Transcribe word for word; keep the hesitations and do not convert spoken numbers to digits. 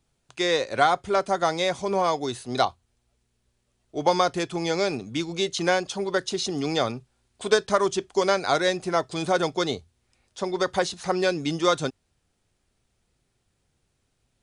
함께 라플라타 강에 헌화하고 있습니다. 오바마 대통령은 미국이 지난 천구백칠십육 년 쿠데타로 집권한 아르헨티나 군사 정권이 천구백팔십삼 년 민주화 전